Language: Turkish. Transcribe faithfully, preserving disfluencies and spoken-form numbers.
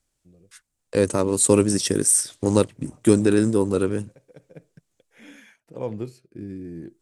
bunları. Evet abi sonra biz içeriz. Onlar bir gönderelim de onlara bir. Tamamdır. Ee,